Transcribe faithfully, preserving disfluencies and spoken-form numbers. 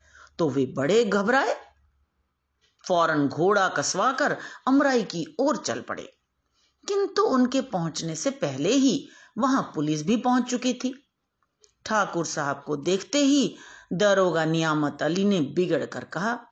तो वे बड़े घबराए, फौरन घोड़ा कसवाकर अमराई की ओर चल पड़े। किंतु उनके पहुंचने से पहले ही वहां पुलिस भी पहुंच चुकी थी। ठाकुर साहब को देखते ही दरोगा नियामत अली ने बिगड़ कर कहा,